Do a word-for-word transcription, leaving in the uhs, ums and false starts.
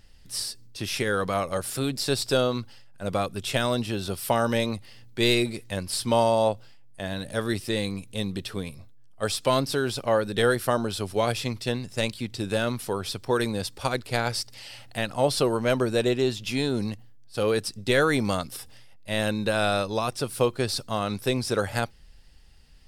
to share about our food system and about the challenges of farming, big and small, and everything in between. Our sponsors are the Dairy Farmers of Washington. Thank you to them for supporting this podcast. And also remember that it is June, so it's Dairy Month, and uh, lots of focus on things that are happening.